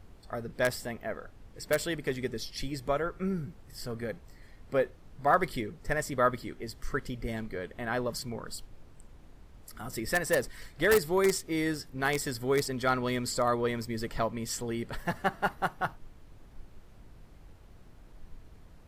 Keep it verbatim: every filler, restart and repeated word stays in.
are the best thing ever, especially because you get this cheese butter. Mmm, it's so good. But barbecue, Tennessee barbecue, is pretty damn good, and I love s'mores. Uh, let's see. Senna says, Gary's voice is nice. His voice and John Williams, Star Williams music helped me sleep.